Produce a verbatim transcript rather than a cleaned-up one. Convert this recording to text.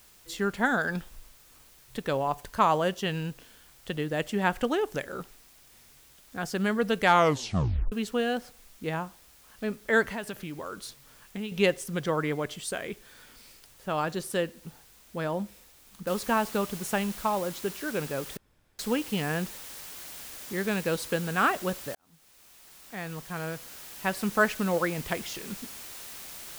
It's your turn to go off to college, and to do that, you have to live there. I said, remember the guy he's with? Yeah. I mean, Eric has a few words, and he gets the majority of what you say. So I just said, well, those guys go to the same college that you're going to go to. This weekend, you're going to go spend the night with them and kind of have some freshman orientation.